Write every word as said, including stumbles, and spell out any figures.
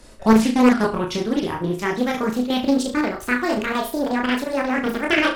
Consideră că procedurile administrative constituie principalul obstacol în calea extinderii operațiunilor lor de sănătate.